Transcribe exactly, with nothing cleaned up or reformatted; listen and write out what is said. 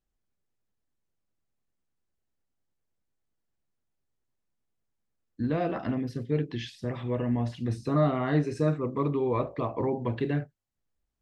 لا لا، انا ما سافرتش الصراحه بره مصر، بس انا عايز اسافر برضو، اطلع اوروبا كده.